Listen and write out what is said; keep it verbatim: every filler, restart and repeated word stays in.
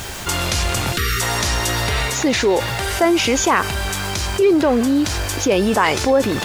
次数三十下。运动一，减一百波比。